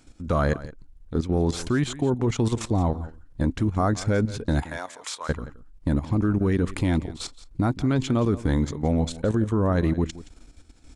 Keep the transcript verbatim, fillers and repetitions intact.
diet, as well as three score bushels of flour, and two hogsheads and a half of cider, and a hundred weight of candles, not to mention other things of almost every variety which